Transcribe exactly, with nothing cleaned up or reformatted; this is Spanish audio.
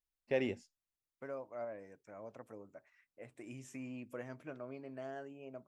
¿Qué harías? Pero, a ver, te hago otra pregunta. Este, y si, por ejemplo, no viene nadie, no